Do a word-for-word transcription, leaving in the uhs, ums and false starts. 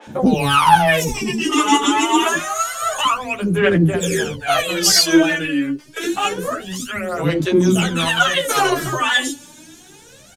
What? I don't want to do it again. Are you sure? I'm pretty sure. We can use the crush.